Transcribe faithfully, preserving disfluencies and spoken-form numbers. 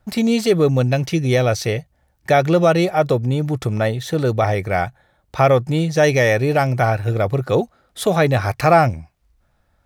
गोनांथिनि जेबो मोनदांथि गैयालासे गाग्लोबारि आदबनि बुथुमनाय सोलो बाहायग्रा भारतनि जायगायारि रां दाहार होग्राफोरखौ सहायनो हाथारा आं!